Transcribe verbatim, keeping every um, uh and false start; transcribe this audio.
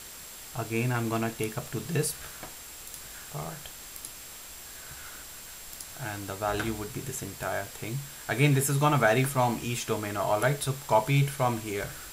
Again I'm gonna take up to this part, and the value would be this entire thing. Again, this is gonna vary from each domain. All right, so copy it from here.